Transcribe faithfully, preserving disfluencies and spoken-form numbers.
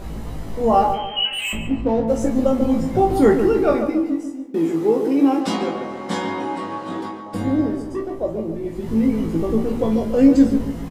Lá e volta a segunda música. Pô, professor, que legal, entendi sim, beijo. Vou treinar aqui, né? O que você tá fazendo? Não fica nenhum, você tá tocando com a mão antes do